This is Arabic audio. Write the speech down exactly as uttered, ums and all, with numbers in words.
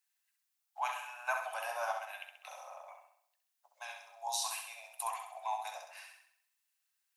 واللامبالاة من ال من الموظفين بتوع الحكومة وكده.